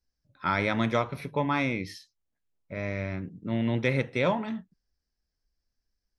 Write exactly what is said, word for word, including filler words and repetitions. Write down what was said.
Aí a mandioca ficou mais, é, não, não derreteu, né?